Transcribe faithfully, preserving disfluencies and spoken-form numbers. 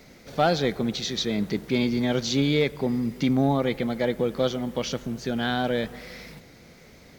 Fase come ci si sente? Pieni di energie, con timore che magari qualcosa non possa funzionare?